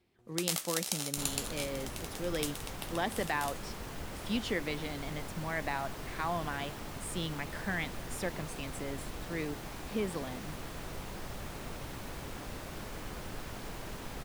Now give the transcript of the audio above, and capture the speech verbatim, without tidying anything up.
reinforcing to me is it's really less about future vision and it's more about how am I seeing my current circumstances through his lens.